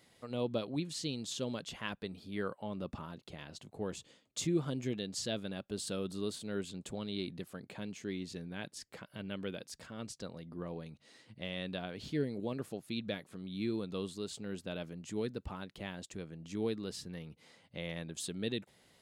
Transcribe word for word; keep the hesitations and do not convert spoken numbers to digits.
I don't know, but we've seen so much happen here on the podcast. Of course, two hundred seven episodes, listeners in twenty-eight different countries, and that's a number that's constantly growing. And uh, hearing wonderful feedback from you and those listeners that have enjoyed the podcast, who have enjoyed listening, and have submitted